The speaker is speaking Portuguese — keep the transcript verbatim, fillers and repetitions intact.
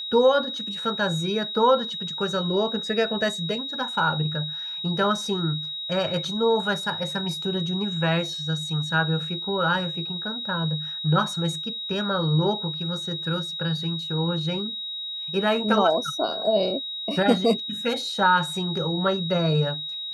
todo tipo de fantasia, todo tipo de coisa louca, não sei o que acontece dentro da fábrica. Então, assim, é, é de novo essa, essa mistura de universos, assim, sabe? Eu fico, ai, eu fico encantada. Nossa, mas que tema louco que você trouxe pra gente hoje, hein? E daí, então, Nossa, é. pra gente fechar, assim, uma ideia.